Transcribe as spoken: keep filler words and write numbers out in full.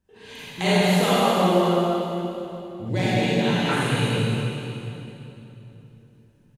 And so, recognizing